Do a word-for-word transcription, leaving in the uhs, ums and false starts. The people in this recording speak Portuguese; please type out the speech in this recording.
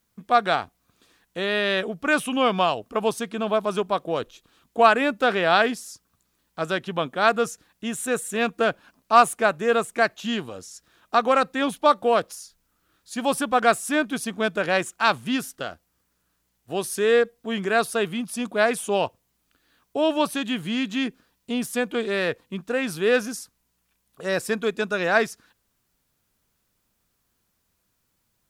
pagar. É, o preço normal, para você que não vai fazer o pacote, quarenta reais as arquibancadas e sessenta as cadeiras cativas. Agora tem os pacotes. Se você pagar cento e cinquenta reais à vista, você, o ingresso sai vinte e cinco reais só. Ou você divide em, cento, é, em três vezes, é, cento e oitenta reais,